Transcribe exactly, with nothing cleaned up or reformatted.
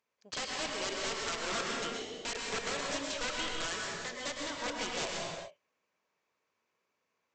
जैसे छोटी सांस संलग्न होती है।